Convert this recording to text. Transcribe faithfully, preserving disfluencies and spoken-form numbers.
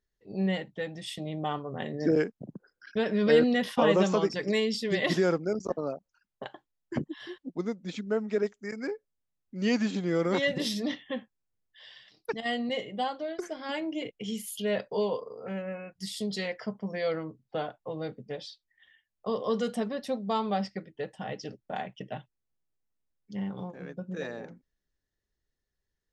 Ne de düşüneyim ben bunu hani. Şey, Ve ve evet, benim ne arada faydam sana olacak? Ne işimi? gülüyorum değil mi sana? Bunu düşünmem gerektiğini niye düşünüyorum? Niye düşünüyorum? Yani ne- daha doğrusu hangi hisle o e, düşünceye kapılıyorum da olabilir. O, o da tabii çok bambaşka bir detaycılık belki de. Yani onu da Evet de bilemiyorum.